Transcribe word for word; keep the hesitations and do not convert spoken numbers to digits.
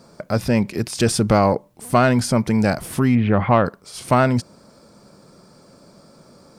I think it's just about finding something that frees your heart, finding